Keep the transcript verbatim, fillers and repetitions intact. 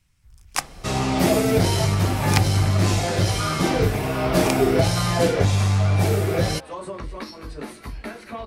It's also on the front monitors. That's called